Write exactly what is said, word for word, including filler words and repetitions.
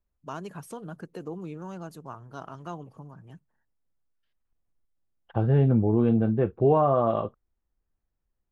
많이 갔었나? 그때 너무 유명해가지고 안 가, 안 가고 뭐 그런 거 아니야? 자세히는 모르겠는데, 보아